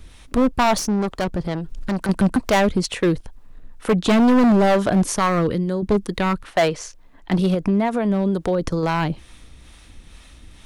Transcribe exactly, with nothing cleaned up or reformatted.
Will Parson looked up at him, and could doubt his truth, for genuine love and sorrow ennobled the dark face, and he had never known the boy to lie.